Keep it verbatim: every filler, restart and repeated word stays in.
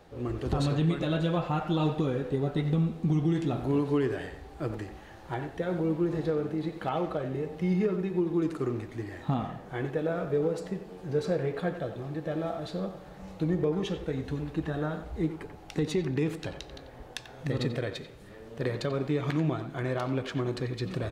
म्हणतो म्हणजे मी त्याला जेव्हा हात लावतोय तेव्हा ते एकदम गुळगुळीत लाग गुळगुळीत आहे अगदी. आणि त्या गुळगुळीत ह्याच्यावरती जी काव काढली आहे तीही अगदी गुळगुळीत करून घेतलेली आहे. आणि त्याला व्यवस्थित जसं रेखाटतात ना म्हणजे त्याला असं तुम्ही बघू शकता इथून की त्याला एक त्याची एक डेप्थ आहे त्या चित्राची. तर ह्याच्यावरती हनुमान आणि राम लक्ष्मणाचं हे चित्र आहे.